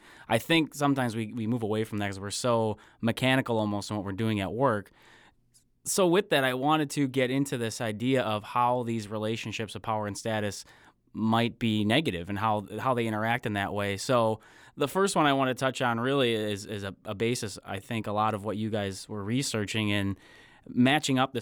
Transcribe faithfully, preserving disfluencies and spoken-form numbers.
I think sometimes we, we move away from that because we're so mechanical almost in what we're doing at work. So with that, I wanted to get into this idea of how these relationships of power and status might be negative and how how they interact in that way. So the first one I want to touch on really is, is a, a basis, I think, a lot of what you guys were researching in matching up this